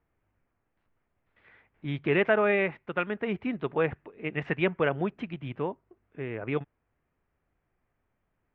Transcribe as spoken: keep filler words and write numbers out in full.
Y Querétaro es totalmente distinto, pues en ese tiempo era muy chiquitito, eh, había un